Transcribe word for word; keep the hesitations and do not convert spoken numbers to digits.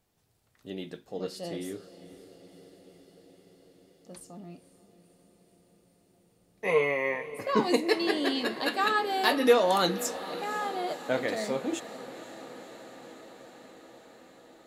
You need to pull this, this to you. This one, right? That was mean. I got it. I had to do it once. I got it. Okay, so who?